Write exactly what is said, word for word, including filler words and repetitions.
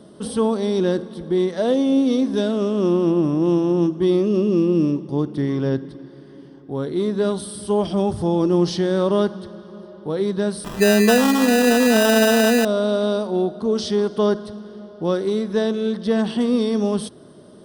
سئلت بأي ذنب قتلت وإذا الصحف نشرت وإذا السماء كشطت وإذا الجحيم